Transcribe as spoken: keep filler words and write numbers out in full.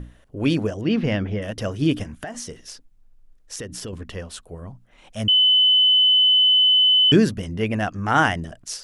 "We will leave him here till he confesses," said Silvertail Squirrel, "and who's been digging up my nuts?"